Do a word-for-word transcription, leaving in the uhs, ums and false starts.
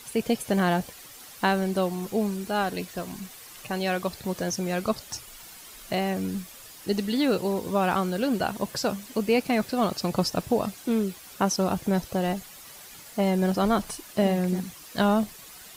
i texten här att även de onda liksom kan göra gott mot den som gör gott. Um, det blir ju att vara annorlunda också. Och det kan ju också vara något som kostar på. Mm. Alltså att möta det eh, med något annat. Um, ja.